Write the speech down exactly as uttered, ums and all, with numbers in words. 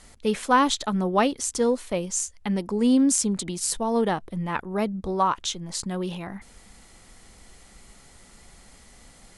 They flashed on the white, still face, and the gleams seemed to be swallowed up in that red blotch in the snowy hair.